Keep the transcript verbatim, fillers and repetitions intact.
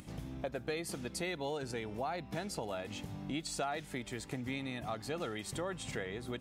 At the base of the table is a wide pencil edge. Each side features convenient auxiliary storage trays, which